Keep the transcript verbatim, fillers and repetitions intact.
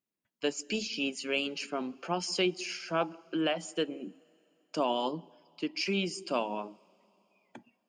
The species range from prostrate shrub less than tall to trees tall.